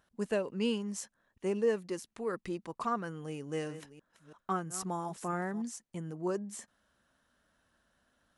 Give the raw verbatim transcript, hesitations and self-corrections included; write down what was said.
Without means, they lived as poor people commonly live, on small farms in the woods.